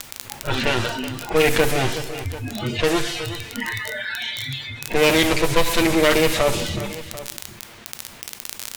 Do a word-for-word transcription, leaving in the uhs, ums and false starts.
अच्छा कोई दिक्कत नहीं। अच्छा जी तो यानी मतलब दस टन की गाड़ी है साथ